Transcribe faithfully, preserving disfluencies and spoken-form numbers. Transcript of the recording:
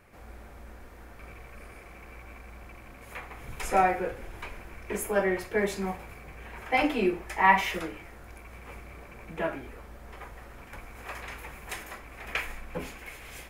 Sorry, but this letter is personal. Thank you, Ashley W.